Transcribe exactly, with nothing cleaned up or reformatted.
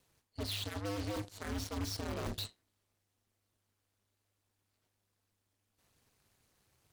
his shovel head fast and solid.